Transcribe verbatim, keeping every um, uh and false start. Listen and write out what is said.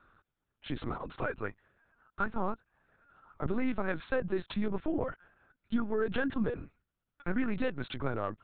She smiled slightly. I thought, I believe I have said this to you before. You were a gentleman. I really did, Mister Glenarm.